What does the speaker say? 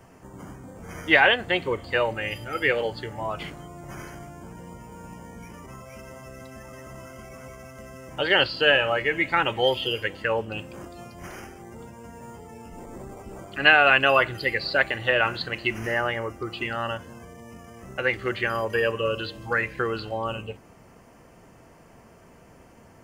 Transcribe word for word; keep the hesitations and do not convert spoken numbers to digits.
Yeah, I didn't think it would kill me. That would be a little too much. I was gonna say, like, it'd be kind of bullshit if it killed me. And now that I know I can take a second hit, I'm just gonna keep nailing it with Poochyena. I think Poochyena will be able to just break through his line and